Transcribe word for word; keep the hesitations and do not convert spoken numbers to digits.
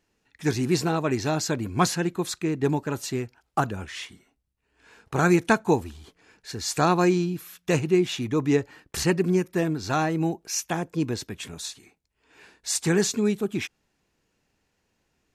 kteří vyznávali zásady masarykovské demokracie a další. Právě takoví se stávají v tehdejší době předmětem zájmu státní bezpečnosti. Stělesňují totiž